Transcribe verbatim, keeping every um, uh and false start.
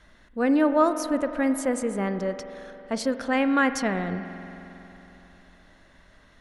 When your waltz with the princess is ended, I shall claim my turn.